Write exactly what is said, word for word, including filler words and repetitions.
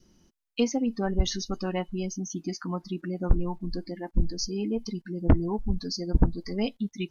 Es habitual ver sus fotografías en sitios como doble u doble u doble u punto terra punto c l, doble u doble u doble u punto cedo punto t v y